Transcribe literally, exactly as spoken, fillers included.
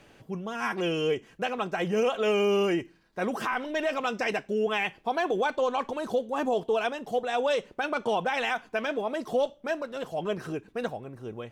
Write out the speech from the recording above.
คุณมากเลยได้กำลังใจเยอะเลยแต่ลูกค้ามึงไม่ได้กำลังใจจากกูไงเพราะแม่งบอกว่าตัวน็อตกูไม่ครบกูให้หกตัวแล้วแม่งครบแล้วเว้ยแม่งประกอบได้แล้วแต่แม่งบอกว่าไม่ครบแม่งจะขอเงินคืนแม่งจะขอเงินคืนเว้ย